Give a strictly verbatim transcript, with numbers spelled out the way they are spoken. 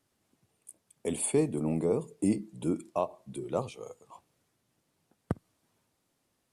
Elle fait de longueur et de à de largeur.